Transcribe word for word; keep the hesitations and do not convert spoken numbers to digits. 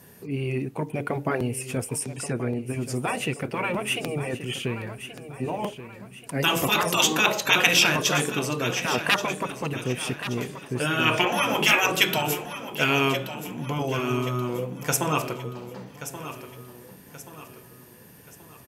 И крупные компании сейчас на собеседовании дают задачи, которые вообще не имеют решения. Но там факт тоже, как, как решает человек эту задачу. Да, как он подходит вообще к ней. Есть, э, по-моему, Герман Титов э, был э, космонавтом.